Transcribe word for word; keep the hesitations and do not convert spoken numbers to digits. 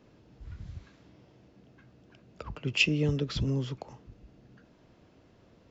включи яндекс музыку